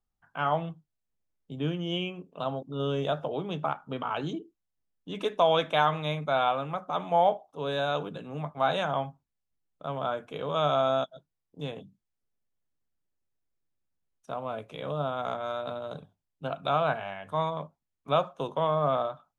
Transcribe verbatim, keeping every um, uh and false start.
Ông thì đương nhiên là một người ở tuổi mười tám mười bảy, với cái tôi cao ngang tà lên mắt tám mốt, tôi ờ, quyết định muốn mặc váy không. Xong rồi kiểu ờ, gì xong rồi kiểu ờ, đợt đó là có lớp tôi có